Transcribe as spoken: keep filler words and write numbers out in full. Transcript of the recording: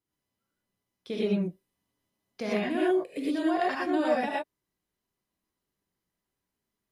getting down. No, you know what? I don't know. I